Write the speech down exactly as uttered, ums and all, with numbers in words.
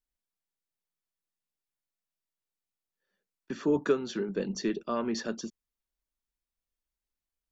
Before guns were invented, armies had to